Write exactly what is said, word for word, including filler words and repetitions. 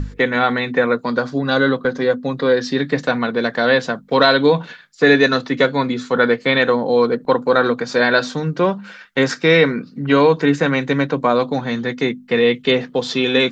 Que nuevamente recontra funable lo que estoy a punto de decir que está mal de la cabeza. Por algo se le diagnostica con disforia de género o de corporal, lo que sea. El asunto es que yo tristemente me he topado con gente que cree que es posible